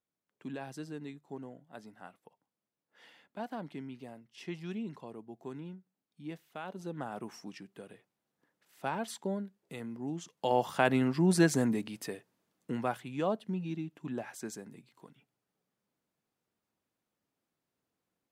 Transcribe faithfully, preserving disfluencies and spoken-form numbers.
تو لحظه زندگی کن و از این حرفا. بعد هم که میگن چجوری این کارو بکنیم، یه فرض معروف وجود داره. فرض کن امروز آخرین روز زندگیته. اون وقت یاد میگیری تو لحظه زندگی کنی.